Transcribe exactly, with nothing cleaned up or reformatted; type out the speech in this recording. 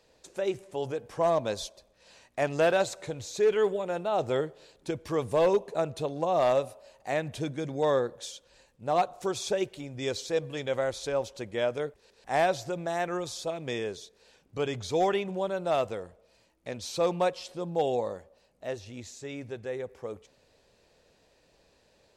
faithful that promised. And let us consider one another to provoke unto love and to good works, not forsaking the assembling of ourselves together, as the manner of some is, but exhorting one another, and so much the more as ye see the day approach.